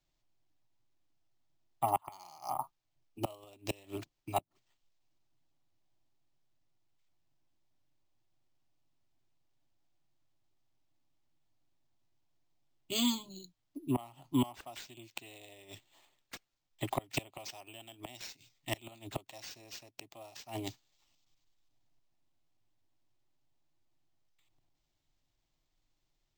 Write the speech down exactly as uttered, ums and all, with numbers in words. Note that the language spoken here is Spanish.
Ajá. No, del, no, mm, más, más fácil que, que cualquier cosa. Lionel Messi es el único que hace ese tipo de hazaña.